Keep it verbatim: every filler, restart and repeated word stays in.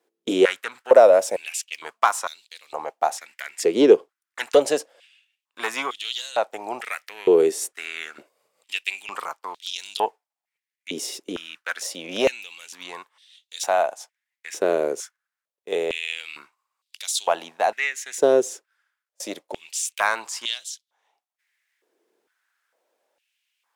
y hay temporadas en las que me pasan, pero no me pasan tan seguido. Entonces, les digo, yo ya tengo un rato, este, ya tengo un rato viendo y, y percibiendo más bien esas, esas eh, casualidades, esas circunstancias